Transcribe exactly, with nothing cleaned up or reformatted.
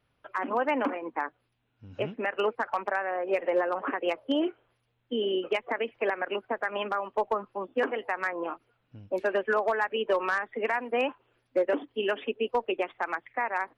a nueve noventa. Uh-huh. Es merluza comprada de ayer de la lonja de aquí, y ya sabéis que la merluza también va un poco en función del tamaño. Uh-huh. Entonces luego la ha habido más grande, de dos kilos y pico, que ya está más cara,